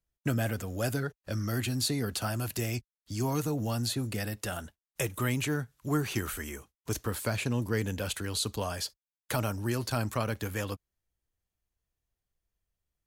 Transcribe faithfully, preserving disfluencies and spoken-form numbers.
No matter the weather, emergency, or time of day, you're the ones who get it done. At Grainger, we're here for you with professional-grade industrial supplies. Count on real-time product availability.